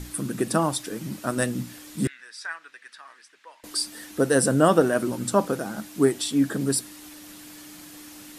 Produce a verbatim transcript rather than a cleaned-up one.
from the guitar string, and then you, the sound of the guitar is the box. But there's another level on top of that, which you can res-